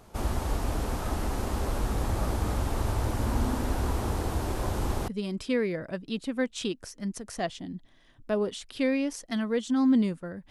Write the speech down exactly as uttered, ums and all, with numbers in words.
To the interior of each of her cheeks in succession, by which curious and original maneuver